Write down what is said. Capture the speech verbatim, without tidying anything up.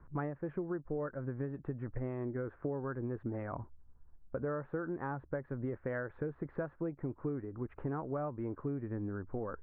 My official report of the visit to Japan goes forward in this mail, but there are certain aspects of the affair so successfully concluded which cannot well be included in the report.